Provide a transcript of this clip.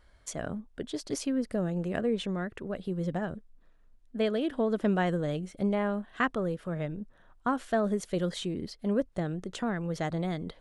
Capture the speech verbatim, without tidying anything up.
So, but just as he was going, the others remarked what he was about. They laid hold of him by the legs, and now, happily for him, off fell his fatal shoes, and with them the charm was at an end.